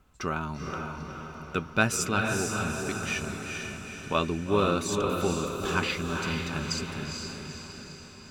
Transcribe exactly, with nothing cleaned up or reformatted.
drowned. The best lack of conviction, while the worst are full of passionate intensity.